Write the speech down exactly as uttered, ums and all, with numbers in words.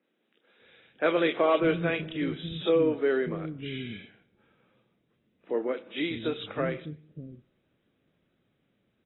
Heavenly Father, thank you so very much for what Jesus Christ